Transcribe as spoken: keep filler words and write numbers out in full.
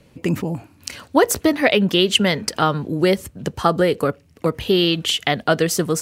thankful. What's been her engagement um, with the public or or Paige and other civil